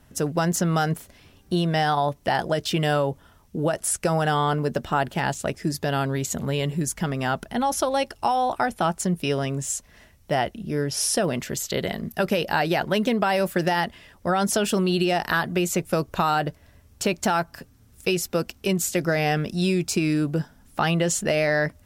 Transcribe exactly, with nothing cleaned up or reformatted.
It's a once a month email that lets you know what's going on with the podcast, like who's been on recently and who's coming up, and also like all our thoughts and feelings that you're so interested in. Okay, uh, yeah, link in bio for that. We're on social media at Basic Folk Pod, TikTok, Facebook, Instagram, YouTube. Find us there.